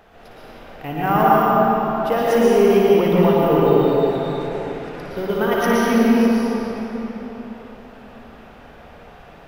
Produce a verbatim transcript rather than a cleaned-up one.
And now, Chelsea leading with one goal. So the match resumes.